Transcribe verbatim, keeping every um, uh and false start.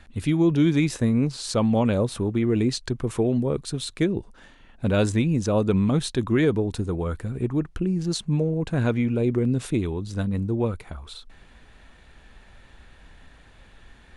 If you will do these things, someone else will be released to perform works of skill. And as these are the most agreeable to the worker, it would please us more to have you labour in the fields than in the workhouse.